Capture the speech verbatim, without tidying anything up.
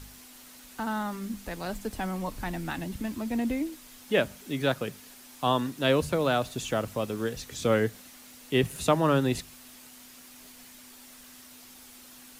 Um, they let us determine what kind of management we're going to do? Yeah, exactly. Um, they also allow us to stratify the risk. So if someone only...